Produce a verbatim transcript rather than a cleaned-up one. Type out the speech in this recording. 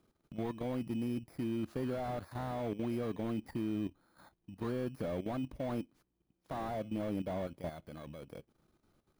we're going to need to figure out how we are going to bridge a one point five million dollar gap in our budget.